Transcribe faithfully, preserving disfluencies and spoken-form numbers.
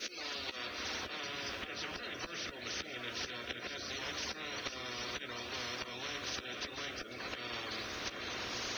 It's a very versatile machine. It's, uh, it has the extra, uh, you know, uh, legs uh, to lengthen. Um,